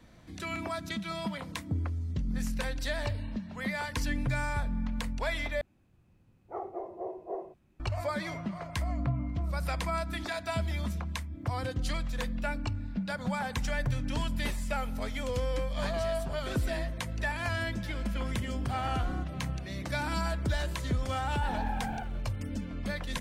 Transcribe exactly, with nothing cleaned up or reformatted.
Doing what you doing, Mister J. Reaction God, where you there? For you, for supporting Shatta music. All the truth to the talk. That be why I try to do this song for you. I just want to say thank you to you. Uh. May God bless you. Uh. Make it